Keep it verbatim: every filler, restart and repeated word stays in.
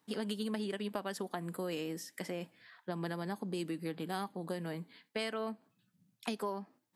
magiging mahirap yung papasukan ko eh. Kasi, alam mo naman ako, baby girl nila ako, ganun. Pero, ay ko,